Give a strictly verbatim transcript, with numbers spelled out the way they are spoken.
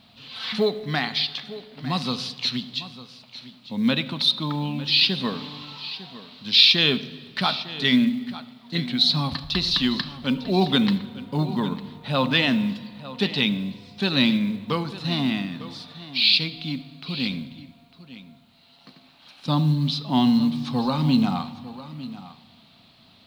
Fork-mashed Mother Street. For medical school, shiver. The shiv cutting into soft tissue, an organ, ogre, held in, fitting, filling both hands, shaky pudding. Thumbs on foramina.